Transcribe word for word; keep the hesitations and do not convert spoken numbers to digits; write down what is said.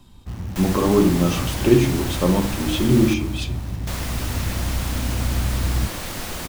Мы проводим нашу встречу в обстановке усиливающейся